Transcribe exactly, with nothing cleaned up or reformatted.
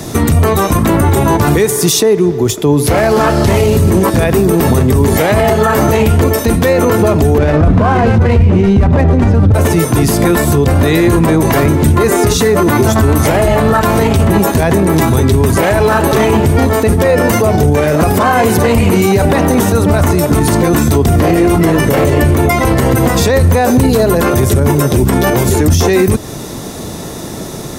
Esse cheiro gostoso ela tem, um carinho manhoso ela tem, o tempero do amor ela vai bem e aperta em seus braços e diz que eu sou teu, meu bem. Esse cheiro gostoso ela tem, um carinho manhoso ela tem, o tempero do amor ela faz bem e aperta em seus braços e diz que eu sou teu, meu bem. Chega me eletrizando com seu cheiro.